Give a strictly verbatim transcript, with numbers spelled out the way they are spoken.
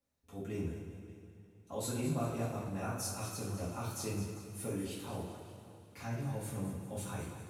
Probleme. Außerdem war er ab März achtzehnhundertachtzehn völlig taub. Keine Hoffnung auf Heilung.